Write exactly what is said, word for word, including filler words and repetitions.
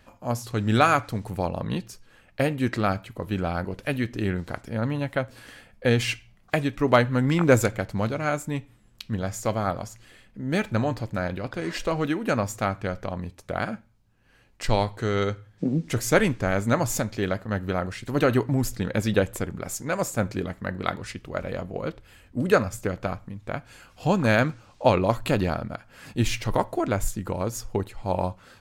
Azt, hogy mi látunk valamit, együtt látjuk a világot, együtt élünk át élményeket, és együtt próbáljuk meg mindezeket magyarázni, mi lesz a válasz. Miért nem mondhatná egy ateista, hogy ő ugyanazt átélte, amit te, csak, uh-huh. csak szerinte ez nem a Szentlélek megvilágosító, vagy a muszlim, ez így egyszerűbb lesz, nem a Szentlélek megvilágosító ereje volt, ugyanazt élt át, mint te, hanem Allah kegyelme. És csak akkor lesz igaz, hogyha